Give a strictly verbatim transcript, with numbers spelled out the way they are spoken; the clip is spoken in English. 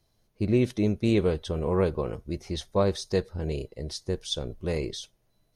He lived in Beaverton, Oregon with his wife Stephanie and stepson Blaze.